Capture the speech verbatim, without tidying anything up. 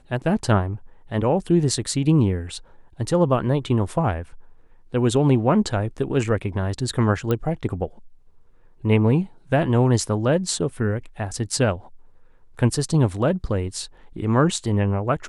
At that time, and all through the succeeding years, until about nineteen oh five, there was only one type that was recognized as commercially practicable, namely that known as the lead sulfuric acid cell, consisting of lead plates immersed in an electro